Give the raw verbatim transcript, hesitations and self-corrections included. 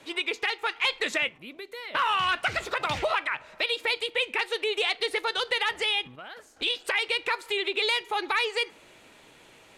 in die Gestalt von Erdnüssen. Wie bitte? Oh, wenn ich fertig bin, kannst du dir die Erdnüsse von unten ansehen. Was? Ich zeige Kampfstil wie gelernt von Weisen.